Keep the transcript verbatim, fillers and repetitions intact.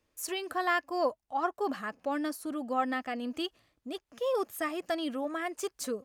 शृङ्खलाको अर्को भाग पढ्न सुरु गर्नाका निम्ति निकै उत्साहित अनि रोमाञ्चित छु!